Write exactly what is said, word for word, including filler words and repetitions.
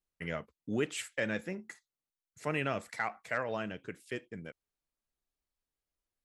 up, which, and I think, funny enough, Cal- Carolina could fit in that.